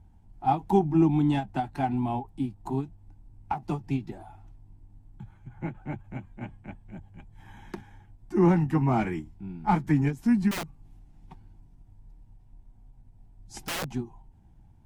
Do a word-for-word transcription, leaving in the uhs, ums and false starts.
Aku belum menyatakan mau ikut atau tidak. Tuhan kemari, hmm. artinya setuju. Setuju.